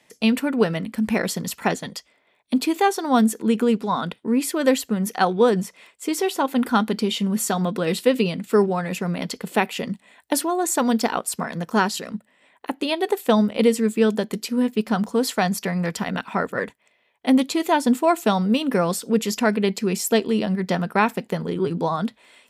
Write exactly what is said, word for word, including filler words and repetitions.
aimed toward women, comparison is present. In two thousand one's Legally Blonde, Reese Witherspoon's Elle Woods sees herself in competition with Selma Blair's Vivian for Warner's romantic affection, as well as someone to outsmart in the classroom. At the end of the film, it is revealed that the two have become close friends during their time at Harvard. In the two thousand four film Mean Girls, which is targeted to a slightly younger demographic than Legally Blonde,